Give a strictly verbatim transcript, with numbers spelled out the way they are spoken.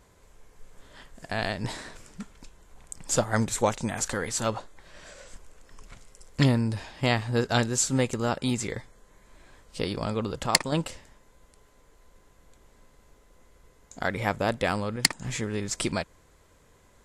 And sorry, I'm just watching NASCAR race sub. And yeah, th uh, this will make it a lot easier. Okay, you want to go to the top link. I already have that downloaded. I should really just keep my